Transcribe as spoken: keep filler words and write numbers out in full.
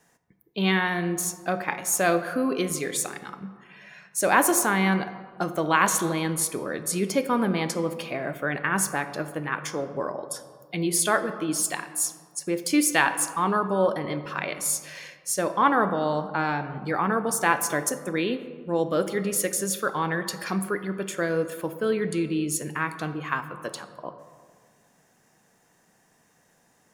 And okay, so who is your scion? So as a scion of the last land stewards, you take on the mantle of care for an aspect of the natural world. And you start with these stats. So we have two stats, honorable and impious. So honorable, um, your honorable stat starts at three. Roll both your d sixes for honor to comfort your betrothed, fulfill your duties, and act on behalf of the temple.